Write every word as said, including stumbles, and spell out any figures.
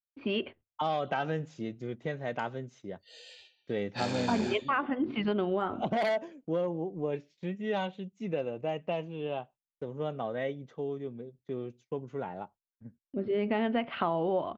奇哦，达芬奇就是天才达芬奇啊，对他啊，你们，连达芬奇都能忘。我我我实际上是记得的，但但是怎么说，脑袋一抽就没就说不出来了。我觉得刚刚在考我。